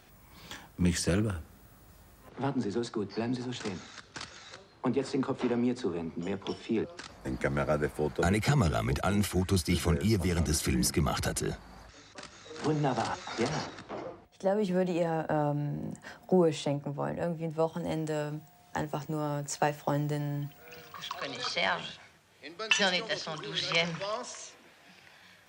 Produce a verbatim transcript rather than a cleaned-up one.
Mich selber. Warten Sie, so ist gut. Bleiben Sie so stehen. Und jetzt den Kopf wieder mir zuwenden. Mehr Profil. Eine Kamera mit allen Fotos, die ich von ihr während des Films gemacht hatte. Wunderbar, ja. Ich glaube, ich würde ihr ähm, Ruhe schenken wollen. Irgendwie ein Wochenende, einfach nur zwei Freundinnen. Je connais Serge. Il en est à son douzième.